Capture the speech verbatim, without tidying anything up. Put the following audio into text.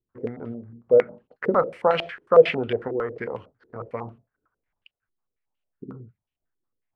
and, but kind of fresh, fresh in a different way too. It's kind of fun.